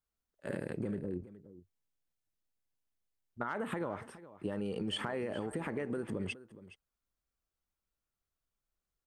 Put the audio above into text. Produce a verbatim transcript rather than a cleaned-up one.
آه، جامد قوي. ما عدا حاجه واحده، يعني مش حاجه، هو في حاجات بدات تبقى مش